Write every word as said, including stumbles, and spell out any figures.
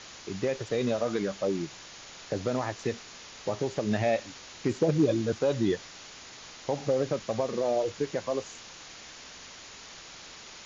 الدقيقه تسعين يا راجل يا طيب، كسبان واحد صفر وهتوصل نهائي في ثانيه الا ثانيه. هوب يا باشا انت بره افريقيا خالص.